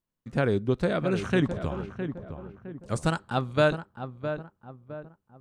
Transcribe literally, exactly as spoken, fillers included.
تره دوتای اولش خیلی کوتاه. داستان اول